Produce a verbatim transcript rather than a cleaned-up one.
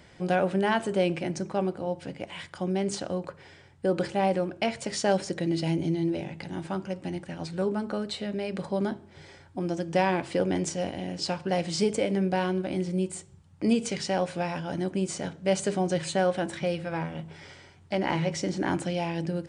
Om daarover na te denken. En toen kwam ik erop dat ik eigenlijk gewoon mensen ook wil begeleiden om echt zichzelf te kunnen zijn in hun werk. En aanvankelijk ben ik daar als loopbaancoach mee begonnen. Omdat ik daar veel mensen uh, zag blijven zitten in een baan waarin ze niet, niet zichzelf waren. En ook niet het beste van zichzelf aan het geven waren. En eigenlijk sinds een aantal jaren doe ik